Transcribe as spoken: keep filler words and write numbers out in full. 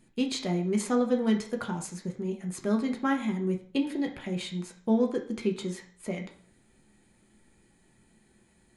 Each day, Miss Sullivan went to the classes with me and spelled into my hand with infinite patience all that the teachers said.